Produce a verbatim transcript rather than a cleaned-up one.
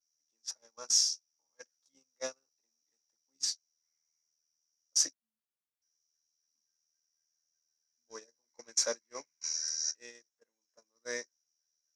quién sabe más, a ver quién gana en este quiz. Así voy a comenzar yo eh, preguntándole